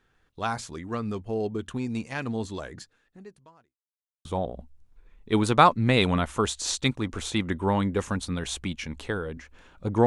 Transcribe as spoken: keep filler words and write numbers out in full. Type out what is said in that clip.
Lastly, run the pole between the animal's legs and its body. All. It was about May when I first distinctly perceived a growing difference in their speech and carriage, a growing